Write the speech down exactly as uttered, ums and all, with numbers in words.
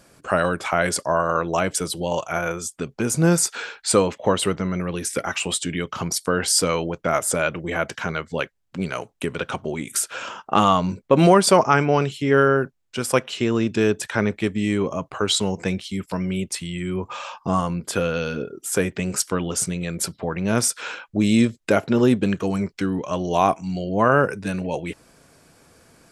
prioritize our lives as well as the business. So of course, rhythm and release, the actual studio comes first. So with that said, we had to kind of like, you know, give it a couple weeks. Um, but more so I'm on here just like Kaylee did to kind of give you a personal thank you from me to you, um, to say thanks for listening and supporting us. We've definitely been going through a lot more than what we